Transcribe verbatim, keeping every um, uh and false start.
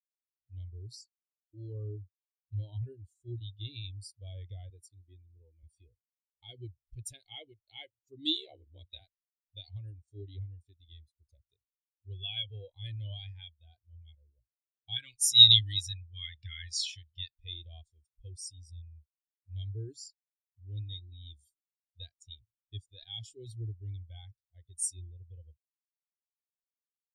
numbers or, you know, one hundred forty games by a guy that's going to be in the middle of my field. I would pretend, I would, I for me, I would want that, that one hundred forty, one hundred fifty games protected. Reliable, I know I have that no matter what. I don't see any reason why guys should get paid off of postseason numbers when they leave that team. If the Astros were to bring him back, I could see a little bit of a